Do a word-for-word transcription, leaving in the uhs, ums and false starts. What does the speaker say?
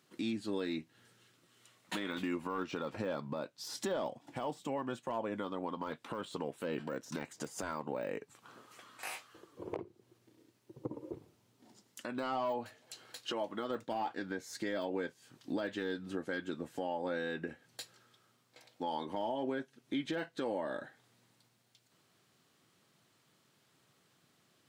easily made a new version of him, but still, Hellstorm is probably another one of my personal favorites next to Soundwave. And now, show up another bot in this scale with Legends, Revenge of the Fallen, Long Haul with Ejector.